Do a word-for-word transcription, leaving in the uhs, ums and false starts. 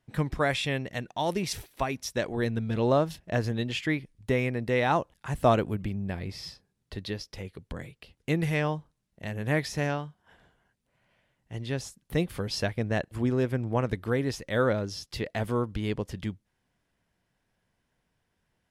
compression and all these fights that we're in the middle of as an industry day in and day out, I thought it would be nice to just take a break. Inhale and an exhale. And just think for a second that we live in one of the greatest eras to ever be able to do